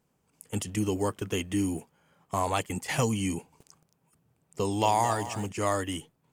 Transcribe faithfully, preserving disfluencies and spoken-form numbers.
and to do the work that they do, um, I can tell you the large majority